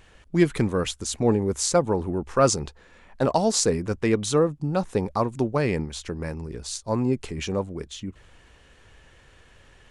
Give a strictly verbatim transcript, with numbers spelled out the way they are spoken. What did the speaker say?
We have conversed this morning with several who were present, and all say that they observed nothing out of the way in Mister Manlius on the occasion of which you